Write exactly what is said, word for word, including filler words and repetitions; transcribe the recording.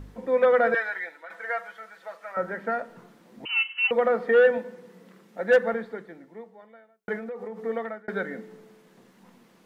గుంటూరులో కూడా అదే జరిగింది. మంత్రి గారి దృష్టికి తీసుకొస్తున్నాను అధ్యక్ష, కూడా సేమ్ అదే పరిస్థితి వచ్చింది. గ్రూప్ వన్ లో ఎలా జరిగిందో గ్రూప్ టూ లో కూడా అదే జరిగింది.